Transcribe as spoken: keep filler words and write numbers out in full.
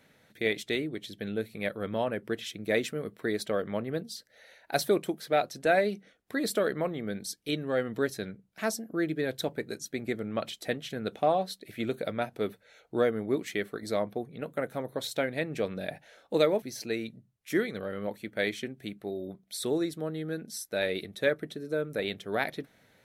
PhD, which has been looking at Romano-British engagement with prehistoric monuments. As Phil talks about today, prehistoric monuments in Roman Britain hasn't really been a topic that's been given much attention in the past. If you look at a map of Roman Wiltshire, for example, you're not going to come across Stonehenge on there. Although obviously during the Roman occupation, people saw these monuments, they interpreted them, they interacted.